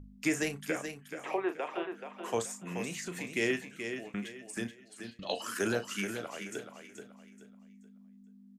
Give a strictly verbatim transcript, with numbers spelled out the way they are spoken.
gesenkt werden. Tolle Sache, kosten nicht so viel Geld und sind auch relativ leise.